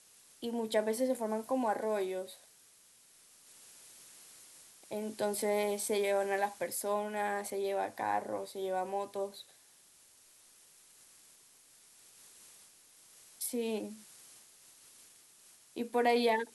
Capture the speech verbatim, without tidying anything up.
y muchas veces se forman como arroyos. Entonces se llevan a las personas, se lleva carros, se lleva motos. Sí. Y por allá.